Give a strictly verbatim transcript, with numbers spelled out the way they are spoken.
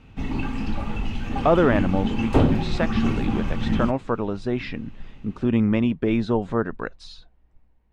Other animals reproduce sexually with external fertilization, including many basal vertebrates.